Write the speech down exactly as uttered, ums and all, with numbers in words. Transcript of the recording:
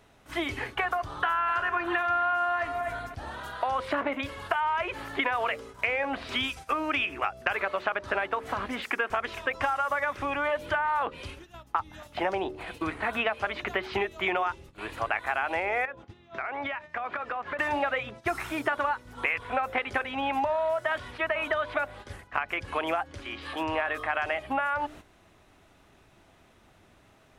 けど誰もいない。おしゃべり大好きな俺 エムシー ウリーは誰かと喋ってないと寂しくて寂しくて体が震えちゃう。あ、ちなみにウサギが寂しくて死ぬっていうのは嘘だからね。そんじゃここゴスペル運河でいっきょく聴いた後は別のテリトリーに猛ダッシュで移動します。かけっこには自信あるからね。なん